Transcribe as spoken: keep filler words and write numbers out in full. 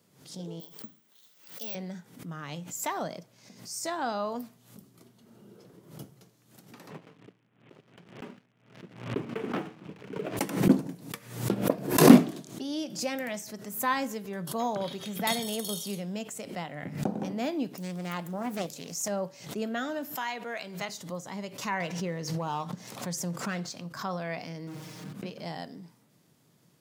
zucchini in my salad. So be generous with the size of your bowl because that enables you to mix it better. And then you can even add more veggies. So the amount of fiber and vegetables, I have a carrot here as well for some crunch and color and um,